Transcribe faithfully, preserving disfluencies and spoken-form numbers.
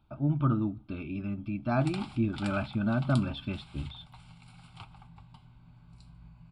un producte identitari i relacionat amb les festes.